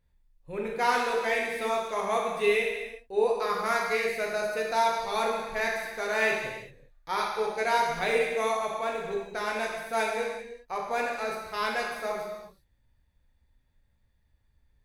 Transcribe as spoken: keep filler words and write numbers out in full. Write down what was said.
हुनका लोकनिसँ कहब जे ओ अहाँके सदस्यता फॉर्म फैक्स करथि आ ओकरा भरि कऽ अपन भुगतानक सङ्ग अपन स्थानक सब